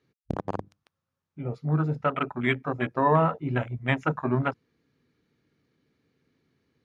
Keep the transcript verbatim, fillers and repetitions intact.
Los muros están recubiertos de toba y las inmensas columnas